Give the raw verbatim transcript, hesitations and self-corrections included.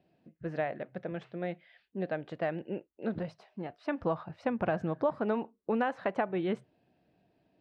в Израиле, потому что мы, ну, там читаем, ну, то есть, нет, всем плохо, всем по-разному плохо, но у нас хотя бы есть